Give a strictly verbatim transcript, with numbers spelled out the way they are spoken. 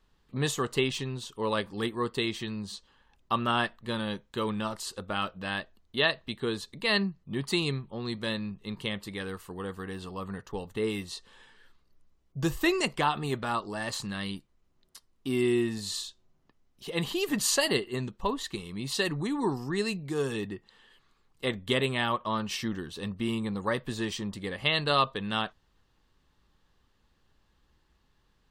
missed rotations or like late rotations, I'm not going to go nuts about that yet because, again, new team, only been in camp together for whatever it is, eleven or twelve days. The thing that got me about last night is, and he even said it in the postgame, he said we were really good at getting out on shooters and being in the right position to get a hand up and not